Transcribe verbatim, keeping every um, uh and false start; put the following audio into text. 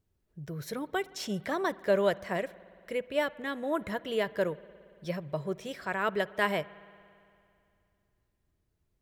दूसरों पर छींका मत करो अथर्व। कृपया अपना मुंह ढक लिया करो। यह बहुत ही खराब लगता है।